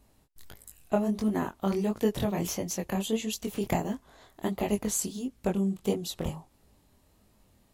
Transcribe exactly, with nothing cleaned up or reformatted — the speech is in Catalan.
Abandonar el lloc de treball sense causa justificada, encara que sigui per un temps breu.